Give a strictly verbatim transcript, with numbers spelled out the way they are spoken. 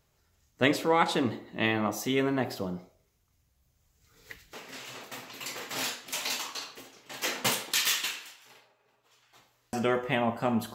Thanks for watching, and I'll see you in the next one. The door panel comes